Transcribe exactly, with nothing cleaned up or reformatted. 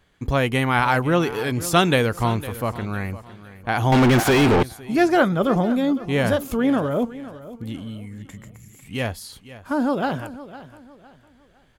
and play a game. I, I really, and Sunday they're calling for fucking rain at home against the Eagles. You guys got another home game? Yeah. Is that three in a row? Y- y- yes. How the hell that happened?